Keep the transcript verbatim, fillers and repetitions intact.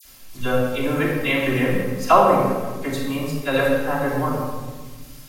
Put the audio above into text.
The Inuit named him "Salming", which means "the left-handed one".